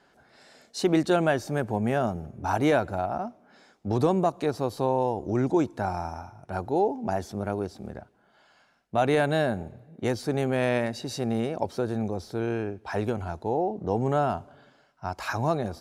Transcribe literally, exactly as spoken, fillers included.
십일 절 말씀에 보면 마리아가 무덤 밖에 서서 울고 있다라고 말씀을 하고 있습니다. 마리아는 예수님의 시신이 없어진 것을 발견하고 너무나 당황해서